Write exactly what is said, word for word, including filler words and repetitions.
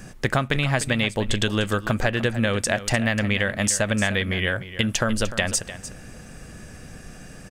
The company has been able to deliver competitive nodes at ten nanometer and seven nanometer in terms of density.